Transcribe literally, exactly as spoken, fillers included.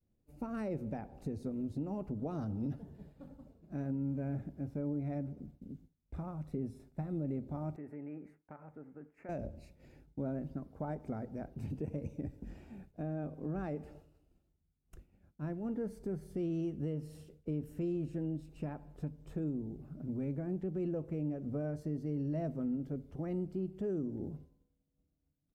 five baptisms, not one. And uh, so we had parties, family parties in each part of the church. Well, it's not quite like that today. uh, right. I want us to see this Ephesians chapter two, and we're going to be looking at verses eleven to twenty-two.